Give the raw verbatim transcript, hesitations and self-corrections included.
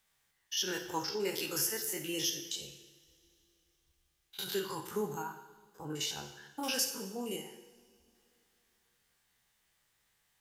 Szymek poczuł, jak jego serce bije szybciej. To tylko próba, pomyślał. Może spróbuję.